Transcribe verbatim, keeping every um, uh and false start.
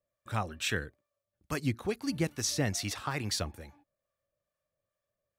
collared shirt, but you quickly get the sense he's hiding something.